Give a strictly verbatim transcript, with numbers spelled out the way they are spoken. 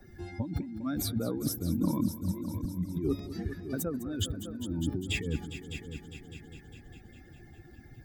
Он принимает с удовольствием, но он, он, он пьет. Хотя знает, что он получает.